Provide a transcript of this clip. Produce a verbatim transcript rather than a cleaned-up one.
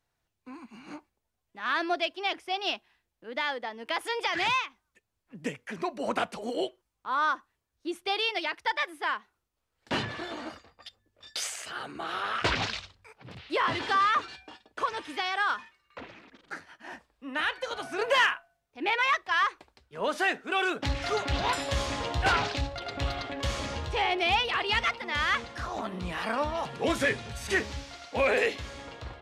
なんもできねえくせにうだうだ抜かすんじゃねえ。デックの棒だと？ああ、ヒステリーの役立たずさ。貴様、やるかこのキザ野郎。なんてことするんだ。てめえもやっか。よっしゃいフロル。てめえやりやがったな。こんにゃろう。どうせつけ。おい